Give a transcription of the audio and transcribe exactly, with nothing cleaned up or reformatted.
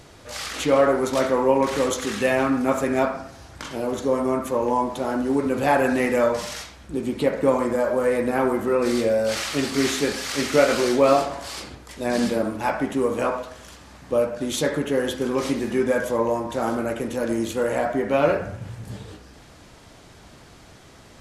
Chart, it was like a roller coaster, down, nothing up, and it was going on for a long time. You wouldn't have had a NATO if you kept going that way, and now we've really uh, increased it incredibly well, and I'm happy to have helped. But the Secretary has been looking to do that for a long time, and I can tell you he's very happy about it.